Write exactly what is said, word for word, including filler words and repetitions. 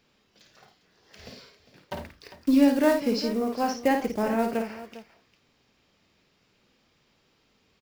География, седьмой класс, пятый параграф.